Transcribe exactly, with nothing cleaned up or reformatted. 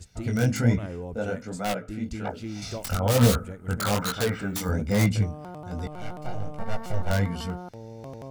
documentary that had dramatic features. However, the conversations were engaging and the production values are